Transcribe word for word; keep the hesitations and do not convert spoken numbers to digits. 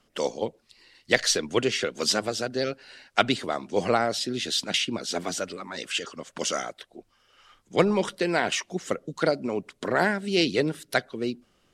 toho, jak jsem odešel od zavazadel, abych vám ohlásil, že s našima zavazadlama je všechno v pořádku. On mohl ten náš kufr ukradnout právě jen v takovej